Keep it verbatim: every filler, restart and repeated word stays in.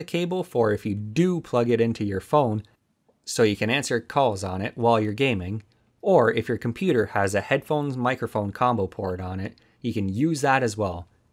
the cable for if you do plug it into your phone so you can answer calls on it while you're gaming, or if your computer has a headphones microphone combo port on it, you can use that as well.